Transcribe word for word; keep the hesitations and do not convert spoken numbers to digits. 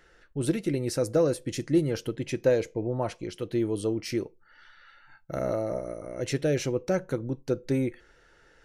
У зрителей не создалось впечатление, что ты читаешь по бумажке, что ты его заучил. А читаешь его так, как будто ты